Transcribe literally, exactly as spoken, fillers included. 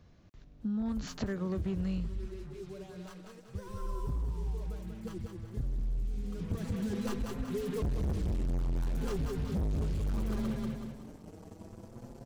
Монстры глубины.